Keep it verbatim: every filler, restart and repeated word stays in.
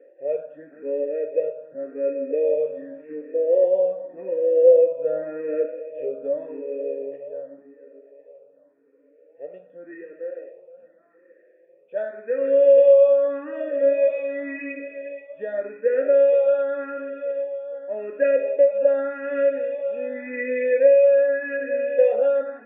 هرچه خواهد از تولای شما سازد جدایم. همینطوری یا نه؟ کرده گردنم عادت بزن